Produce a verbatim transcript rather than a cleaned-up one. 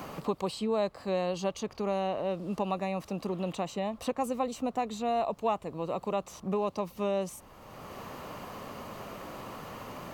posiłek, rzeczy, które pomagają w tym trudnym czasie. Przekazywaliśmy także opłatek, bo akurat było to w